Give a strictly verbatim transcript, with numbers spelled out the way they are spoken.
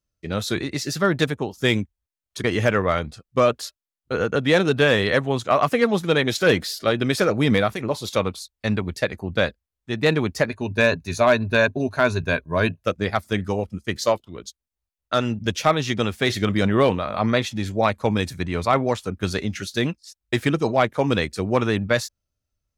you know, so it's, it's a very difficult thing to get your head around. But at, at the end of the day, everyone's, I think everyone's going to make mistakes. Like the mistake that we made, I think lots of startups end up with technical debt. They end up with technical debt, design debt, all kinds of debt, right? That they have to go off and fix afterwards. And the challenge you're going to face is going to be on your own. I mentioned these Y Combinator videos. I watched them because they're interesting. If you look at Y Combinator, what are they investing